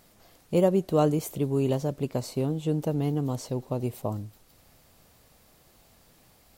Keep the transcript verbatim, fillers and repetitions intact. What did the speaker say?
Era habitual distribuir les aplicacions juntament amb el seu codi font.